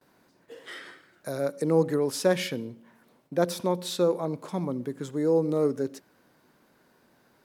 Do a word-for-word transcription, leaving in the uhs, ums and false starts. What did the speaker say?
uh, inaugural session, that's not so uncommon, because we all know that